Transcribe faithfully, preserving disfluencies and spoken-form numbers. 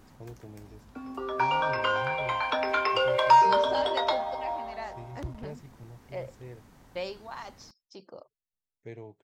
¿Cuándo comienzas? No sabes de cultura general. Sí, es un clásico, no puede ser. Baywatch, chico. Pero